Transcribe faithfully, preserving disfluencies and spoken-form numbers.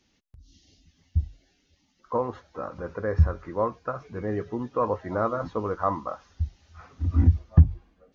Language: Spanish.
Consta de tres arquivoltas de medio punto abocinadas sobre jambas.